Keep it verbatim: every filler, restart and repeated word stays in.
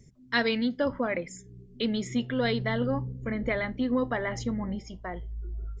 A Benito Juárez, hemiciclo a Hidalgo, frente al antiguo Palacio Municipal.